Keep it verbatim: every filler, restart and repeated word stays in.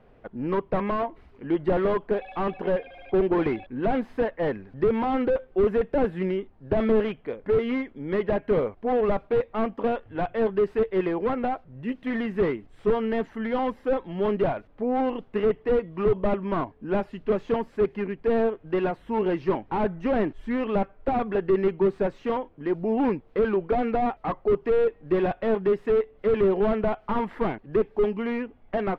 notamment le dialogue entre Congolais. L'A N C L demande aux États-Unis d'Amérique, pays médiateur pour la paix entre la R D C et le Rwanda, d'utiliser son influence mondiale pour traiter globalement la situation sécuritaire de la sous-région. Adjoint sur la table de négociations le Burundi et l'Ouganda à côté de la R D C et le Rwanda, afin de conclure un accord.